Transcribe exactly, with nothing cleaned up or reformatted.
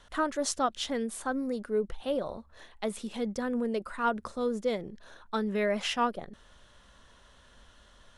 Counterstop Chin suddenly grew pale, as he had done when the crowd closed in on Vereshchagin.